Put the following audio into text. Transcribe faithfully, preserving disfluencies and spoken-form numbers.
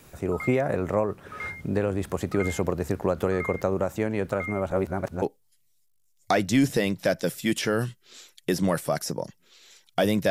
La cirugía, el rol de los dispositivos de soporte circulatorio de corta duración y otras nuevas habilidades. I do think that the future is more flexible. I think that